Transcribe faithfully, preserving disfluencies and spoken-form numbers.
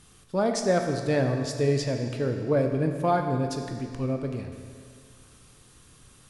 Flagstaff was down, the stays having carried away, but in five minutes it could be put up again.